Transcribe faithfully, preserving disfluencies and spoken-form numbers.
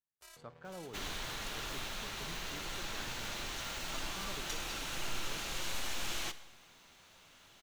ସକାଳ ଓଳି